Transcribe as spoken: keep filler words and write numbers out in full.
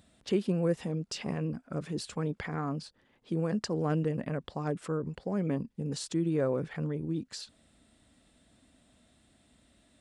Taking with him ten of his twenty pounds, he went to London and applied for employment in the studio of Henry Weekes.